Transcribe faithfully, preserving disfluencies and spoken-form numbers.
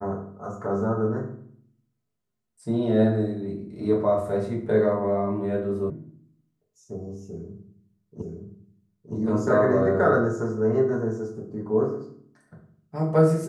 a- as casadas, né? Sim, é, ele ia pra festa e pegava a mulher dos outros Sim, sim, sim. e E você cantava acredita, cara, ela. nessas lendas, nessas tipo de coisas? Rapaz,